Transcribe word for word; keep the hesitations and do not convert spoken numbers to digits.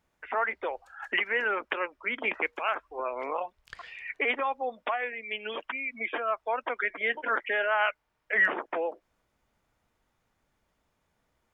Di solito li vedo tranquilli che pascolano, no? E dopo un paio di minuti mi sono accorto che dietro c'era il lupo.